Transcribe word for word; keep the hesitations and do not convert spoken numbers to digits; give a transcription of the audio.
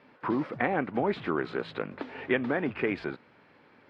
proof and moisture resistant. In many cases,